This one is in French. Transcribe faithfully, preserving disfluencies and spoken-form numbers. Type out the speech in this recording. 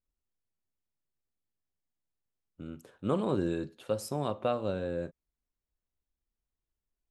Hmm. Non, non, de toute façon, à part... euh,